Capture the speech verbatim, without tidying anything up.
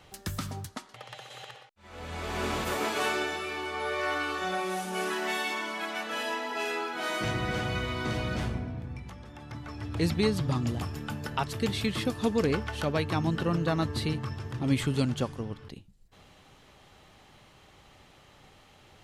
SBS Bangla আজকের শীর্ষ খবরে সবাইকে আমন্ত্রণ জানাচ্ছি আমি সুজন চক্রবর্তী।